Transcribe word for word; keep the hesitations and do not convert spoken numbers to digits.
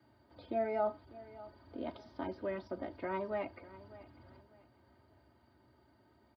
material, the exercise wear, so that dry wick.